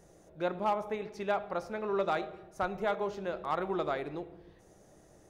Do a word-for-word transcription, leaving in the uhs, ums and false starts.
ഗർഭാവസ്ഥയിൽ ചില പ്രശ്നങ്ങളുള്ളതായി സന്ധ്യ ഘോഷിന് അറിവുള്ളതായിരുന്നു.